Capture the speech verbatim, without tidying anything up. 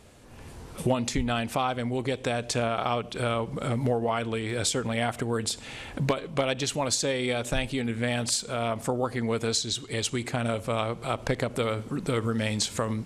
one two nine five, and we'll get that uh, out uh, more widely uh, certainly afterwards. But but I just want to say uh, thank you in advance uh, for working with us as, as we kind of uh, uh, pick up the the remains from